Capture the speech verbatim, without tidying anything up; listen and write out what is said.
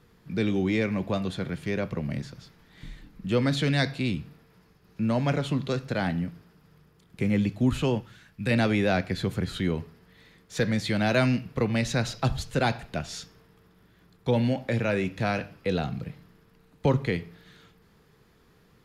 del gobierno cuando se refiere a promesas. Yo mencioné aquí, no me resultó extraño que en el discurso de Navidad que se ofreció se mencionaran promesas abstractas como erradicar el hambre. ¿Por qué?